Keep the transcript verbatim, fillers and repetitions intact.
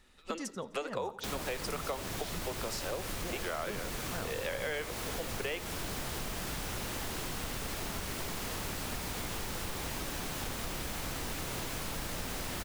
Want, nog, wat ik ook nog even terug kan op de podcast zelf. Ja, ik, ja, ja. Er, er ontbreekt...